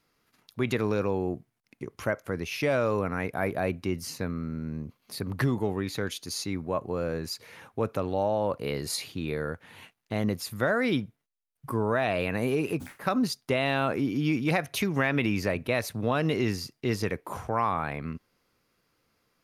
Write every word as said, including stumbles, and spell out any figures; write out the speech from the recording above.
we did a little you know, prep for the show, and I, I, I did some some Google research to see what was what the law is here, and it's very gray, and it, it comes down. You you have two remedies, I guess. One is is it a crime?